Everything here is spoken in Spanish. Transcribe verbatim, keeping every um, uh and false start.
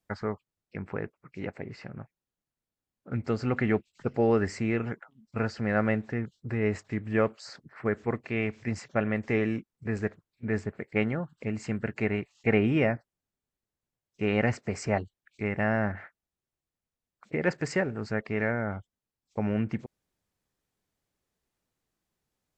caso quién fue, porque ya falleció, ¿no? Entonces lo que yo te puedo decir resumidamente de Steve Jobs fue porque principalmente él desde, desde pequeño, él siempre cre- creía que era especial, que era, que era especial, o sea, que era como un tipo